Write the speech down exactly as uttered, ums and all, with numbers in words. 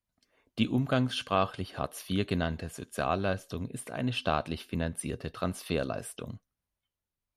Die umgangssprachlich Hartz vier genannte Sozialleistung ist eine staatlich finanzierte Transferleistung.